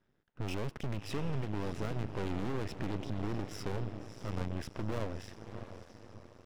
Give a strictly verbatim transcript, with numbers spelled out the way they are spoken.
Жесткими темными глазами появилась перед ее лицом, она не испугалась.